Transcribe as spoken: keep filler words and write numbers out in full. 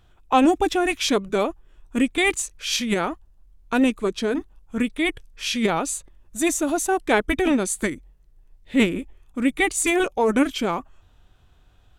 अनौपचारिक शब्द रिकेट्सशिया, अनेकवचन रिकेट्शियास, जे सहसा कॅपिटल नसते. हे रिकेट्सियल ऑर्डरच्या